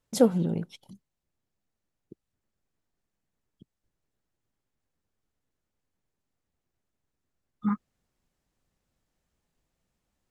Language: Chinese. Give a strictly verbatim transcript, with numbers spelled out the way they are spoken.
就很容易骗。